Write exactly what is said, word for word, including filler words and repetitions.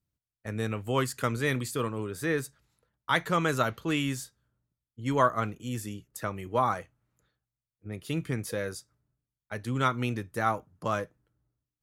and then a voice comes in. We still don't know who this is. I come as I please. You are uneasy. Tell me why. And then Kingpin says, I do not mean to doubt, but